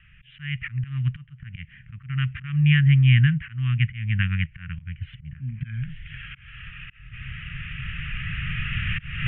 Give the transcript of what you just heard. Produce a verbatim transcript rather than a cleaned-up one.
수사에 당당하고 떳떳하게 어, 그러나 불합리한 행위에는 단호하게 대응해 나가겠다라고 밝혔습니다. 네.